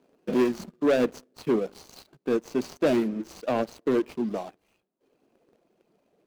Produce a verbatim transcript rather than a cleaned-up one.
that is bread to us, that sustains our spiritual life.